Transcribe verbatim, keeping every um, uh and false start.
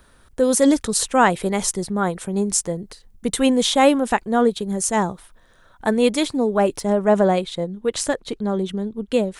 There was a little strife in Esther's mind for an instant, between the shame of acknowledging herself and the additional weight to her revelation which such acknowledgment would give.